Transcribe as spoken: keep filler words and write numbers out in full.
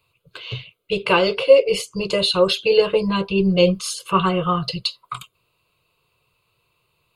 Bigalke ist mit der Schauspielerin Nadine Mentz verheiratet.